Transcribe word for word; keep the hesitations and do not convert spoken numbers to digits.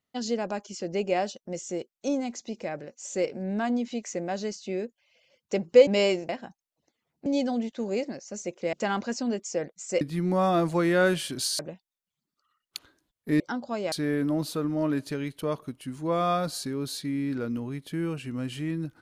énergie là-bas qui se dégage, mais c'est inexplicable. C'est magnifique, c'est majestueux. T'es baigné, mais ni dans du tourisme, ça c'est clair. T'as l'impression d'être seul. C'est Dis-moi, un voyage, c'est et incroyable. c'est non seulement les territoires que tu vois, c'est aussi la nourriture, j'imagine.